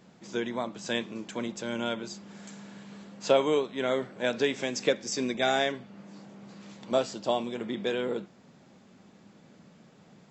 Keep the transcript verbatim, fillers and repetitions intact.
thirty-one percent and twenty turnovers. So we'll, you know, our defence kept us in the game. Most of the time we're going to be better at